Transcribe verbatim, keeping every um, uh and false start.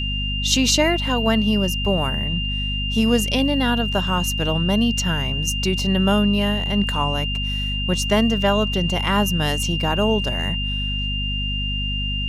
She shared how when he was born, he was in and out of the hospital many times due to pneumonia and colic, which then developed into asthma as he got older.